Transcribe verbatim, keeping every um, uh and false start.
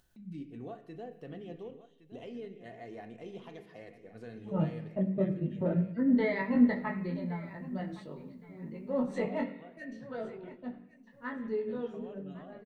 ادي الوقت ده التمانية دول لاي يعني اي حاجه في حياتك، يعني مثلا هوايه اه بتحبي تعمليها. التطبيق عندي عندي حد هنا ادمان شغل، عندي جوزي ادمان شغل، عندي جوزي الحوار ده اه